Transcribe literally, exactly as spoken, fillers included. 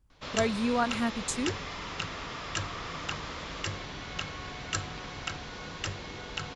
But are you unhappy too?